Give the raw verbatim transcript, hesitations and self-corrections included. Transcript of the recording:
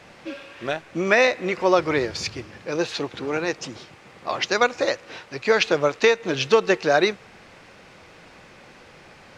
me Nikola Gruevskin edhe strukturën e tij. Është e vërtet. Dhe kjo është e vërtet në çdo deklarim